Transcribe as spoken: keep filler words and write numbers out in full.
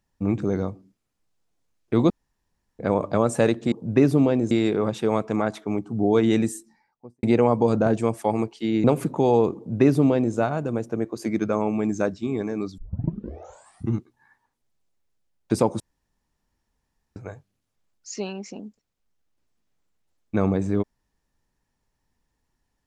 Muito legal. Eu gostei. É uma, é uma série que desumaniza, eu achei uma temática muito boa e eles conseguiram abordar de uma forma que não ficou desumanizada, mas também conseguiram dar uma humanizadinha, né? Nos... O pessoal costuma, né? Sim, sim. Não, mas eu